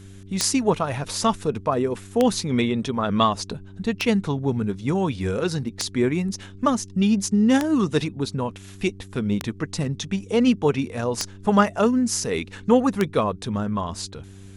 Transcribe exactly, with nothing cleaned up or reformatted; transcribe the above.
You see what I have suffered by your forcing me into my master, and a gentlewoman of your years and experience must needs know that it was not fit for me to pretend to be anybody else for my own sake, nor with regard to my master.